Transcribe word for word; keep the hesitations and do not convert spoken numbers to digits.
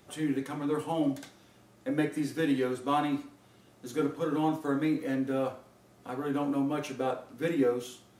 opportunity to come in their home and make these videos. Bonnie is going to put it on for me, and uh, I really don't know much about videos,